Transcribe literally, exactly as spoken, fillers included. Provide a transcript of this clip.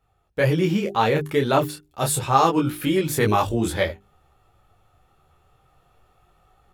پہلی ہی آیت کے لفظ اصحٰب الفیل سے ماخوذ ہے۔